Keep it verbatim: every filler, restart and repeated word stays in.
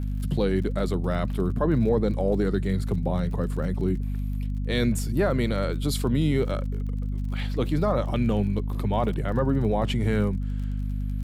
played as a Raptor, probably more than all the other games combined, quite frankly. And yeah, I mean, uh, just for me, uh, look, he's not an unknown commodity. I remember even watching him